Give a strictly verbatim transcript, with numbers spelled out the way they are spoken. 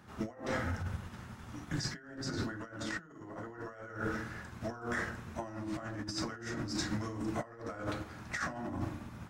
what experiences we went through, I would rather work on finding solutions to move out of that trauma